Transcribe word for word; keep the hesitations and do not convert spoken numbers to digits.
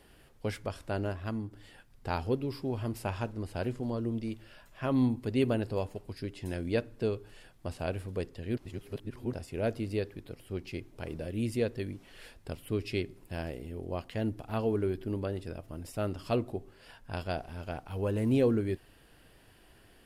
خوشبختانه هم تعهد وشو، هم ساحت مصارف معلوم دي، هم په دې باندې توافق وشو چې نوعیت مصارف باید تغییر وشي، تاثیرات زیات وي تر څو چې پایداری زیاته وي، تر څو چې واقعا په هغه اولویتونو باندې چې د افغانستان د خلکو هغه هغه اولني اولویت